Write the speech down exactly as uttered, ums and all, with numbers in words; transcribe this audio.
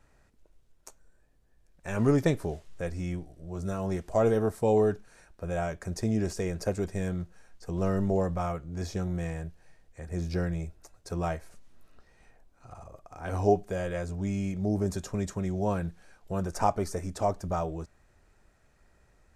And I'm really thankful that he was not only a part of Ever Forward, but that I continue to stay in touch with him to learn more about this young man and his journey to life. Uh, I hope that as we move into twenty twenty-one, one of the topics that he talked about was